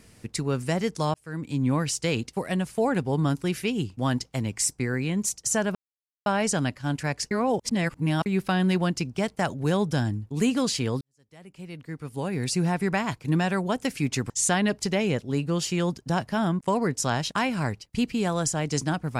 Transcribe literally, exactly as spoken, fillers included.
to a vetted law firm in your state for an affordable monthly fee. Want an experienced set of eyes on a contract's role? Now you finally want to get that will done. Legal Shield is a dedicated group of lawyers who have your back no matter what the future brings. Sign up today at LegalShield.com forward slash iHeart. P P L S I does not provide